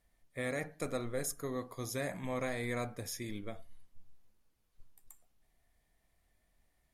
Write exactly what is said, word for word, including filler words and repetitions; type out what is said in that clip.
È retta dal vescovo José Moreira da Silva.